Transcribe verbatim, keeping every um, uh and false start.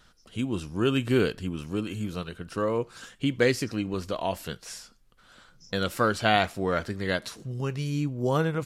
He was really good. He was really he was under control. He basically was the offense in the first half, where I think they got twenty-one in the